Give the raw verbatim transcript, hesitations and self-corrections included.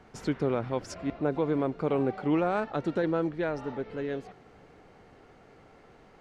Strój to lachowski. Na głowie mam koronę króla, a tutaj mam gwiazdę betlejemską.